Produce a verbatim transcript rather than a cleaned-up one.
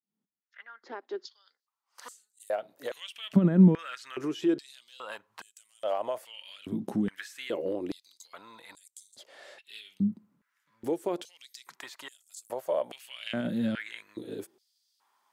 Nu tabte jeg tråden. Ja, jeg kan også spørge på en anden måde. Altså, når du siger det her med, at der er rammer for at kunne investere ordentligt i den grønne energi. Øh, hvorfor tror du ikke, det, det sker? Altså, hvorfor, hvorfor er regeringen øh,